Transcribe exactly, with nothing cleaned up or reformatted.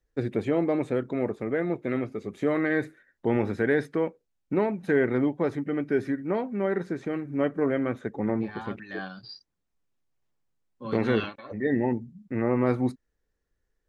esta situación, vamos a ver cómo resolvemos, tenemos estas opciones, podemos hacer esto. No, se redujo a simplemente decir, no, no hay recesión, no hay problemas ¿Qué económicos aquí. hablas? Hoy no, la Entonces, verdad. también, ¿no? Nada más buscar.